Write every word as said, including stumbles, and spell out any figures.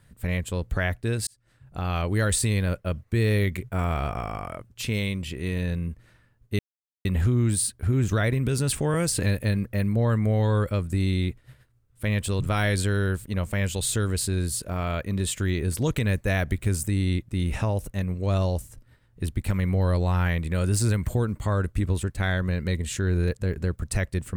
financial practice. Uh, we are seeing a, a big uh, change in, in in who's who's writing business for us, and, and, and more and more of the financial advisor, you know, financial services uh, industry is looking at that because the the health and wealth is becoming more aligned. You know, this is an important part of people's retirement, making sure that they're they're protected from